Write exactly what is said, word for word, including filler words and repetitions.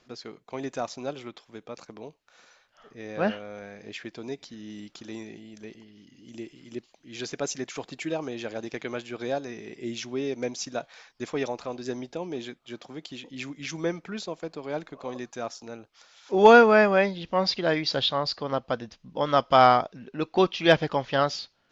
parce que quand il était à Arsenal, je le trouvais pas très bon. Et, Ouais. euh, et je suis étonné qu'il qu'il est, il est, il est, il est- je sais pas s'il est toujours titulaire, mais j'ai regardé quelques matchs du Real et, et il jouait, même s'il a, des fois il rentrait en deuxième mi-temps, mais je, je trouvais qu'il il joue, il joue même plus en fait au Real que quand il était à Arsenal. Ouais, ouais, ouais. Je pense qu'il a eu sa chance, qu'on n'a pas, d'être- on n'a pas, le coach lui a fait confiance.